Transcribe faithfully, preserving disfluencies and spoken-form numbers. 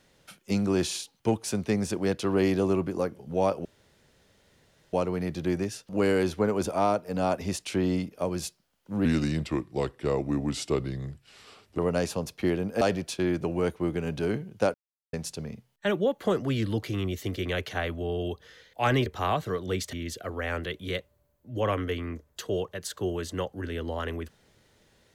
English books and things that we had to read a little bit like, why, why do we need to do this? Whereas when it was art and art history, I was really, really into it, like uh, we were studying the Renaissance period and related to the work we were going to do. That made sense to me. And at what point were you looking and you're thinking, okay, well, I need a path or at least years around it, yet what I'm being taught at school is not really aligning with